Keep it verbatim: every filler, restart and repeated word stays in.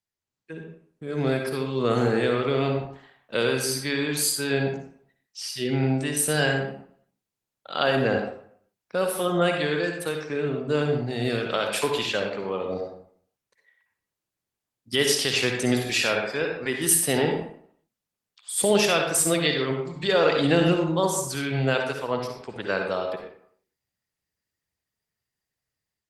Hakkımı kullanıyorum, özgürsün şimdi sen. Aynen. Kafana göre takıl dönüyor. Aa, çok iyi şarkı bu arada. Geç keşfettiğimiz bir şarkı ve listenin son şarkısına geliyorum. Bu bir ara inanılmaz düğünlerde falan çok popülerdi abi.